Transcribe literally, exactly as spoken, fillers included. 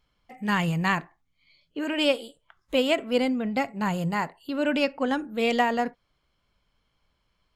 நாயனார். இவருடைய பெயர் விரண்முண்ட நாயனார். இவருடைய குலம் வேளாளர்